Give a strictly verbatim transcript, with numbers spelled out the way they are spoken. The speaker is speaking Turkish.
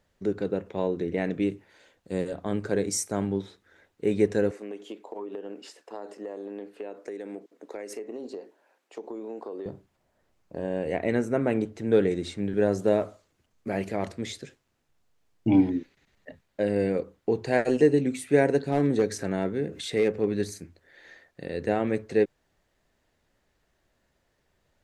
kadar pahalı değil. Yani bir e, Ankara, İstanbul, Ege tarafındaki koyların işte tatil yerlerinin fiyatlarıyla mu- mukayese edilince çok uygun kalıyor. E, ya en azından ben gittiğimde öyleydi. Şimdi biraz daha belki artmıştır. Hmm. E, otelde de lüks bir yerde kalmayacaksan abi şey yapabilirsin. E, devam ettirebilirsin.